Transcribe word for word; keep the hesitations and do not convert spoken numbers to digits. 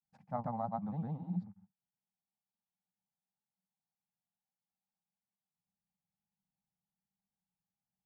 Calcular também isso.